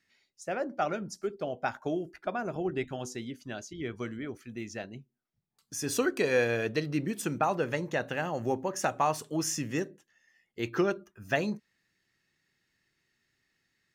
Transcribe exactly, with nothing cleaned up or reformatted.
Ça va nous parler un petit peu de ton parcours, puis comment le rôle des conseillers financiers a évolué au fil des années? C'est sûr que dès le début, tu me parles de vingt-quatre ans, on ne voit pas que ça passe aussi vite. Écoute, vingt